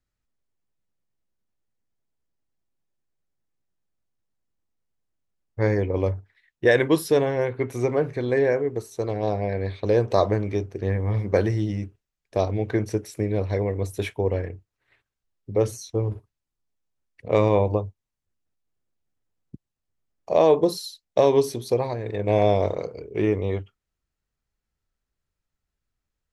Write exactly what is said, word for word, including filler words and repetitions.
هايل والله. يعني بص، انا كنت زمان كان ليا قوي، بس انا يعني حاليا تعبان جدا يعني. ما- بقالي بتاع ممكن ست سنين ولا حاجه ما لمستش كوره يعني. بس اه والله. اه بص اه بص بصراحه يعني انا يعني